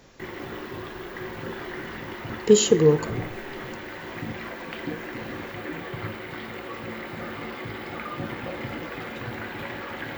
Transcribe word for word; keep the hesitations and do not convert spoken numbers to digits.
пищеблок